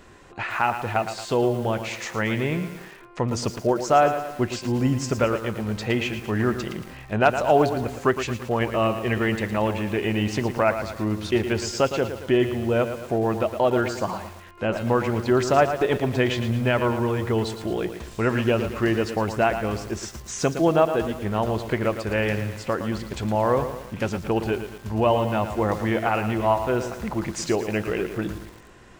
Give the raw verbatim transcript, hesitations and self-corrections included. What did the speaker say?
have to have so much training from the support side, which leads to better implementation for your team. And that's always been the friction point of integrating technology to any single practice groups. If it's such a big lift for the other side that's merging with your side, the implementation never really goes fully. Whatever you guys have created as far as that goes, it's simple enough that you can almost pick it up today and start using it tomorrow. You guys have built it well enough where if we add a new office, I think we could still integrate it pretty